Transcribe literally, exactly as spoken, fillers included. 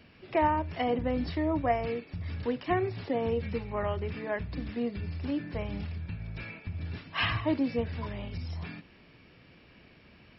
Pick up adventure waits. We can save the world if you are too busy sleeping. I deserve a raise.